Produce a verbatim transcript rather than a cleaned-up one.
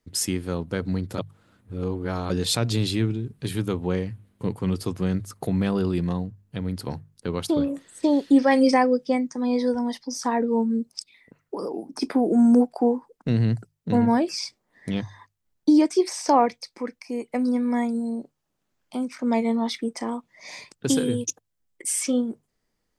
Impossível, bebe muito. O gajo, olha, chá de gengibre ajuda bué qu- quando eu estou doente, com mel e limão, é muito bom. Eu gosto bem. Sim, sim, e banhos de água quente também ajudam a expulsar o, o- o- tipo o muco Uhum, dos uhum, pulmões. yeah. E eu tive sorte porque a minha mãe é enfermeira no hospital A sério? e sim,